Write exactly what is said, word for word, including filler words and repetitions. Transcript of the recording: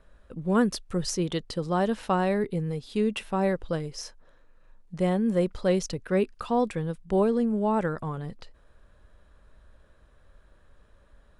once proceeded to light a fire in the huge fireplace. Then they placed a great cauldron of boiling water on it.